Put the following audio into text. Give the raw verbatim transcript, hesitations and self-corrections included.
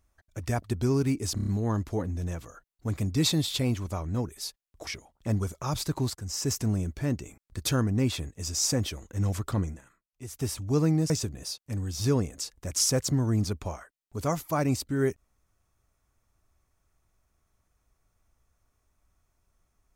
Adaptability is more important than ever. When conditions change without notice, crucial, and with obstacles consistently impending, determination is essential in overcoming them. It's this willingness, decisiveness, and resilience that sets Marines apart. With our fighting spirit,